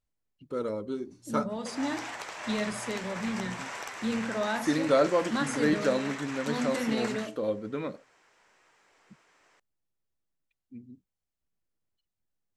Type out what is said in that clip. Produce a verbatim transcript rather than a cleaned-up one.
Süper abi. Sen Bosna y Herzegovina. Y en Croacia, senin galiba bir İbra'yı Macedonia, canlı dinleme şansın Montenegro. olmuştu abi, değil mi? Hı hı.